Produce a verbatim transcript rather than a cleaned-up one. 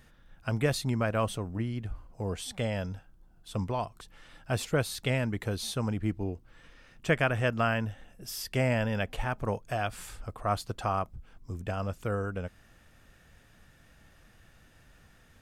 I'm guessing you might also read or scan some blogs. I stress scan because so many people check out a headline, scan in a capital F across the top, move down a third, and a